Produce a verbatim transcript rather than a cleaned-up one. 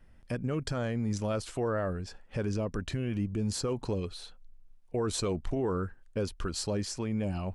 At no time these last four hours had his opportunity been so close, or so poor, as precisely now,